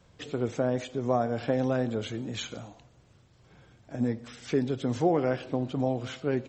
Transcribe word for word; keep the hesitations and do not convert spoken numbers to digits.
Gisteren vijf, er waren geen leiders in Israël. En ik vind het een voorrecht om te mogen spreken